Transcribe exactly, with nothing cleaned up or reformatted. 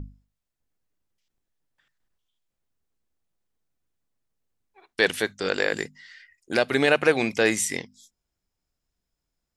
Perfecto, dale, dale. La primera pregunta dice,